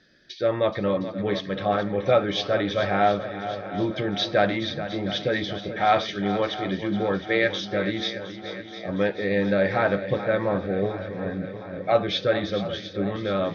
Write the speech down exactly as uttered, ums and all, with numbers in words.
So I'm not going to waste my time with other studies I have, Lutheran studies, doing studies with the pastor, and he wants me to do more advanced studies, um, and I had to put them on hold, and other studies I was doing, uh,